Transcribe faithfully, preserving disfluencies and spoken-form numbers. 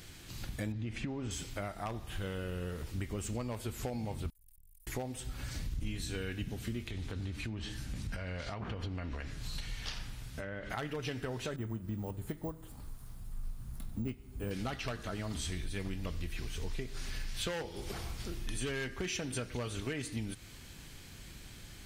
and diffuse uh, out uh, because one of the form of the forms is uh, lipophilic and can diffuse uh, out of the membrane. Uh, hydrogen peroxide, it will be more difficult. Ni uh, nitrite ions, they will not diffuse. Okay. So the question that was raised in